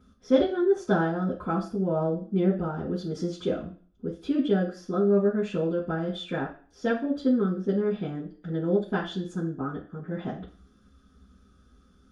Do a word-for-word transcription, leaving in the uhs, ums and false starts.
Sitting on the stile across the wall near by was Missus Joe, with two jugs slung over her shoulder by a strap, several tin mugs in her hand, and an old-fashioned sunbonnet on her head.